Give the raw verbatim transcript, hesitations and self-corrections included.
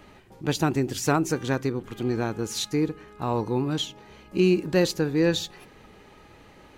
bastante interessantes, a que já tive a oportunidade de assistir a algumas, e desta vez